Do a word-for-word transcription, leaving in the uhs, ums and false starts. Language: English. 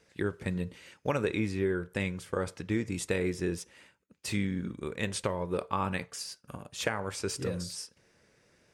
your opinion, one of the easier things for us to do these days is to install the Onyx uh, shower systems. Yes.